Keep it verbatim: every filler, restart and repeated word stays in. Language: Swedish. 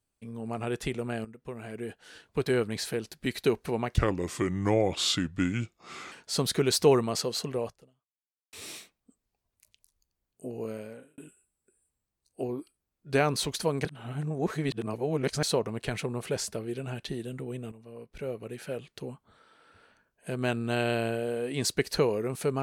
Och man hade till och med på, den här, på ett övningsfält byggt upp vad man kallar för naziby. Som skulle stormas av soldaterna. Och, och det ansågs vara en oskydden av olyckan, sa de kanske om de flesta vid den här tiden då innan de var prövade i fält då. Men eh, inspektören för